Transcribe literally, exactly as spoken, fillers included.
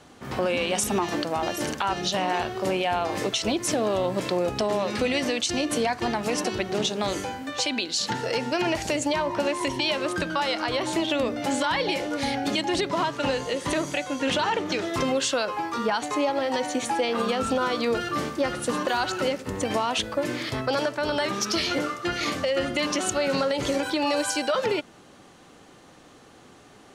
Коли я сама готувалася. А вже коли я ученицю готую, то хвилююсь за ученицю, як вона виступить дуже, ну, ще більше. Якби мене хтось зняв, коли Софія виступає, а я сиджу в залі, є дуже багато з цього прикладу жартів, тому що я стояла на цій сцені, я знаю, як це страшно, як це важко. Вона, напевно, навіть ще, дивлячись своїх маленьких років, не усвідомлює.